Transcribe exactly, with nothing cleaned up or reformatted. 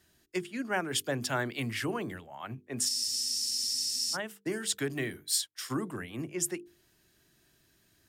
If you'd rather spend time enjoying your lawn and there's good news. TruGreen is the